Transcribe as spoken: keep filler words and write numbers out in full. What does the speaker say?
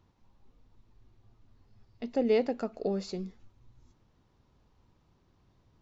это лето как осень